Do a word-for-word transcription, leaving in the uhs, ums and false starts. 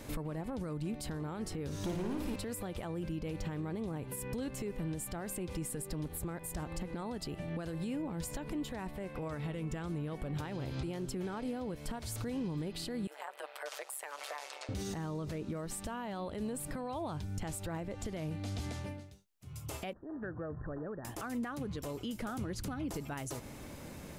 for whatever road you turn onto, giving you features like L E D daytime running lights, Bluetooth, and the Star Safety System with Smart Stop technology. Whether you are stuck in traffic or heading down the open highway, the Entune Audio with touchscreen will make sure you have the perfect soundtrack. Elevate your style in this Corolla. Test drive it today. At Timber Grove Toyota, our knowledgeable e-commerce client advisor